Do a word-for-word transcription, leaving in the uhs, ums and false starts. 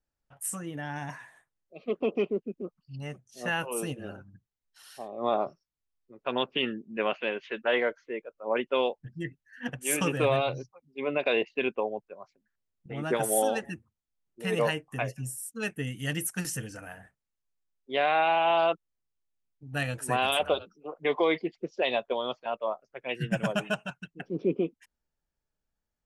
暑いな。めっちゃまあそうですね。暑いな。はい。まあ、楽しんでますね。せ大学生活は割と充そうだよね。実は自分の中でしてると思ってますね。勉もうなんか強もすべて手にいろいろ。はい。入ってるし、すべてやり尽くしてるじゃない。いやー、大学生まあ、あと活は。旅行行き尽くしたいなって思いますね。あとは社会人になるまでに。